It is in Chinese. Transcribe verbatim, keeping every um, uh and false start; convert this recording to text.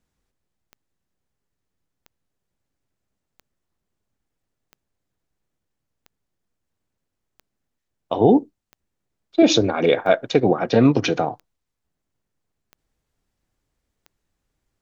哦，这是哪里？还这个我还真不知道。